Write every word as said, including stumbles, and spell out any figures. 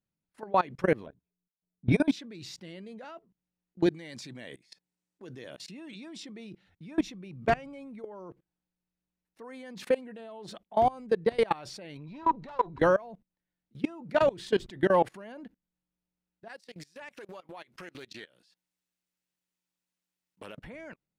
for white privilege. You should be standing up with Nancy Mace with this. You you should be you should be banging your three-inch fingernails on the dais saying, "You go, girl. You go, sister girlfriend." That's exactly what white privilege is. But apparently,